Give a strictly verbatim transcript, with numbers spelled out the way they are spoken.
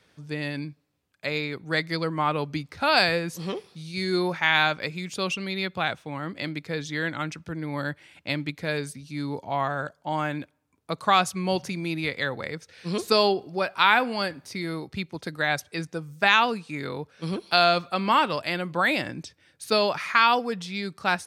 than a regular model because mm-hmm. you have a huge social media platform and because you're an entrepreneur and because you are on across multimedia airwaves. Mm-hmm. So what I want to people to grasp is the value mm-hmm. of a model and a brand. So how would you class